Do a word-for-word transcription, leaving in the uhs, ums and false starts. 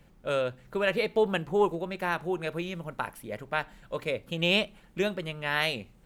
เออคือเวลาที่ไอ้ปุ้มมันพูดกูก็ไม่กล้าพูดไงเพราะยี่มันคนปากเสียถูกป่ะโอเคทีนี้เรื่องเป็นยังไง